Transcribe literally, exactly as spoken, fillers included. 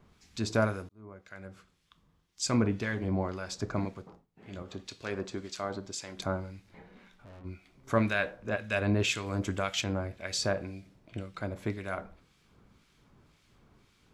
just out of the blue, I kind of, somebody dared me more or less to come up with, you know, to, to play the two guitars at the same time. And um, from that, that, that initial introduction, I, I sat and, you know, kind of figured out